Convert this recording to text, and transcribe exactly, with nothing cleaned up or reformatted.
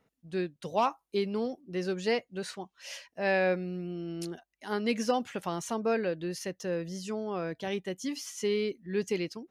de droit et non des objets de soins. Euh, un exemple, enfin un symbole de cette vision euh, caritative, c'est le Téléthon.